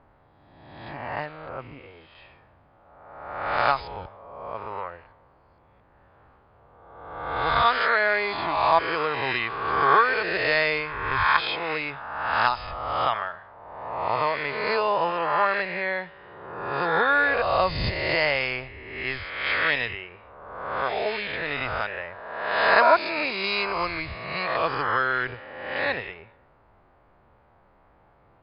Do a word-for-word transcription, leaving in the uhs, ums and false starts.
Contrary to popular belief, the word of the day is actually not summer. Although it may feel a little warm in here, the word of the day is Trinity. Holy Trinity Sunday. And what do we mean when we speak of the word Trinity?